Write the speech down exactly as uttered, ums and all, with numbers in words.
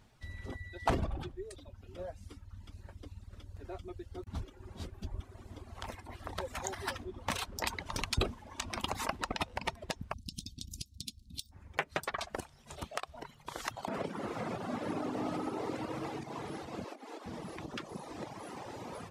This is what you do or something? Yes. Is that maybe good?